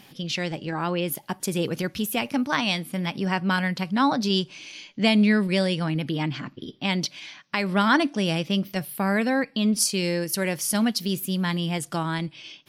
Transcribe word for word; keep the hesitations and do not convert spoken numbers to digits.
making sure that you're always up to date with your P C I compliance and that you have modern technology, then you're really going to be unhappy. And ironically, I think the farther into sort of so much V C money has gone